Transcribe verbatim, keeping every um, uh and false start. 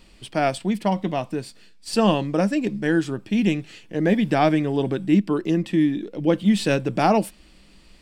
past, we've talked about this some, but I think it bears repeating and maybe diving a little bit deeper into what you said, the battle